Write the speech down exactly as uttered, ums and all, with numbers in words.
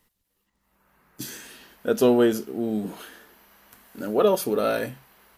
That's always ooh. Now what else would I?